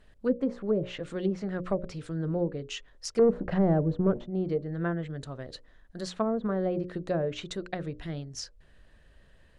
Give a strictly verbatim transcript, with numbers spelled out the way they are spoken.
With this wish of releasing her property from the mortgage, skillful care was much needed in the management of it, and as far as my lady could go, she took every pains.